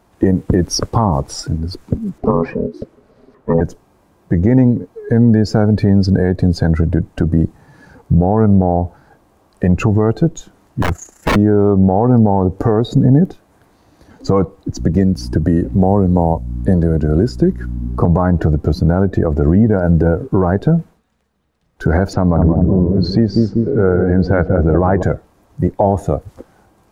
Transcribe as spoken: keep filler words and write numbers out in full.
in its parts, in its portions. And it's beginning in the seventeenth and eighteenth century to, to be more and more introverted. You feel more and more the person in it. So it, it begins to be more and more individualistic, combined to the personality of the reader and the writer. To have someone who sees uh, himself as a writer, the author,